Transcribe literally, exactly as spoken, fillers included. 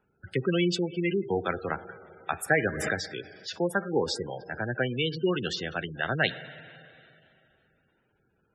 曲の印象を決めるボーカルトラック。扱いが難しく、試行錯誤をしてもなかなかイメージ通りの仕上がりにならない。